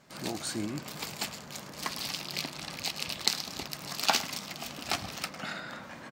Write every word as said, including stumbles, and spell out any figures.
We'll see.